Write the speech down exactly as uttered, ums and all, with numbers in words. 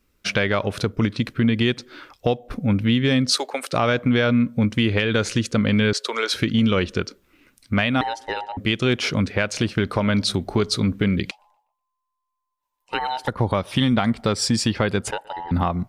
Steiger auf der Politikbühne geht, ob und wie wir in Zukunft arbeiten werden und wie hell das Licht am Ende des Tunnels für ihn leuchtet. Mein Name ist Bedrich und herzlich willkommen zu Kurz und Bündig. Herr Kocher, vielen Dank, dass Sie sich heute Zeit genommen haben.